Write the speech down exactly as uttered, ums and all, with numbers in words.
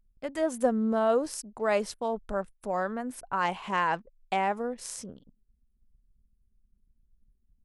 It is the most graceful performance I have ever seen.